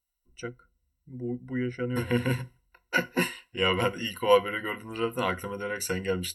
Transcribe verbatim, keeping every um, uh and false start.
Çak. Bu, bu yaşanıyor. Ya ben ilk o haberi gördüğümde zaten aklıma direkt sen gelmiştin.